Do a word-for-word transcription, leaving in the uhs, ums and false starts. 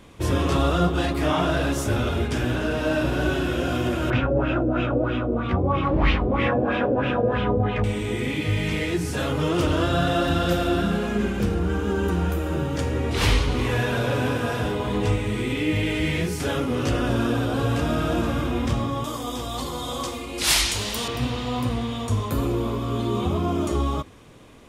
سرابك عسانا